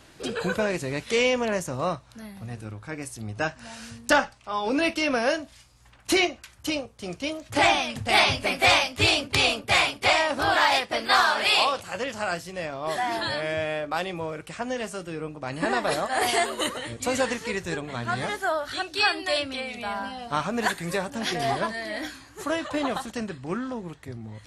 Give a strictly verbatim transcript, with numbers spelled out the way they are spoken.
공평하게 저희가 게임을 해서 네. 보내도록 하겠습니다. 네. 자, 어, 오늘의 게임은 팅! 팅! 팅! 팅! ting! ting! ting! ting! 팅! 팅! ting! ting! 후라이팬 놀이! 어, 다들 잘 아시네요. 네. 네, 많이 뭐 이렇게 하늘에서도 이런 거 많이 하나봐요. 네, 천사들끼리도 이런 거 많이 해요? 하늘에서 핫한 게임입니다. 아, 하늘에서 굉장히 핫한 게임이에요? 네. 프라이팬이 없을 텐데 뭘로 그렇게 뭐